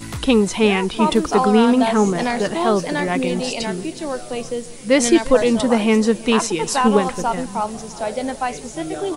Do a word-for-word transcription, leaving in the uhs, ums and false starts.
King's hand, he took the gleaming helmet that held the dragon's teeth. This he put into the hands of Theseus, who went with him.